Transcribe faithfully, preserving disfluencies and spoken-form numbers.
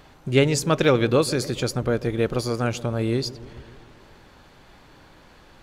Я не смотрел видосы, если честно, по этой игре. Я просто знаю, что она есть.